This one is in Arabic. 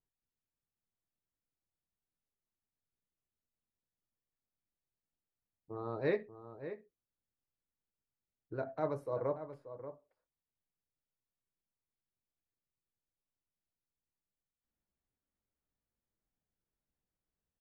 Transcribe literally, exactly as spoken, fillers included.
آه ايه. اه ايه. لا بس لا قربت. بس قربت.